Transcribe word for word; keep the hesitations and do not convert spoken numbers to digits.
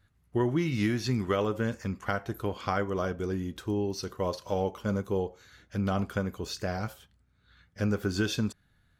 Were we using relevant and practical high reliability tools across all clinical and non-clinical staff and the physicians